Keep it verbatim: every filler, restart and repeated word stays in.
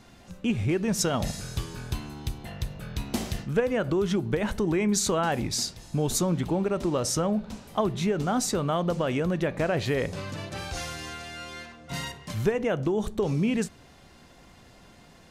e redenção. Vereador Gilberto Leme Soares, moção de congratulação ao Dia Nacional da Baiana de Acarajé. Vereador Tomires